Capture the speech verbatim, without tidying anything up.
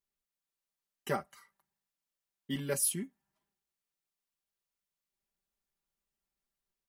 quatre. Il l'a su ?